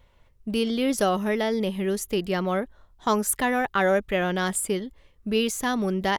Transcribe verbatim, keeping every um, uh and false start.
দিল্লীৰ জৱাহৰলাল নেহৰু ষ্টেডিয়ামৰ সংস্কাৰৰ আঁৰৰ প্ৰেৰণা আছিল বিৰছা মুণ্ডা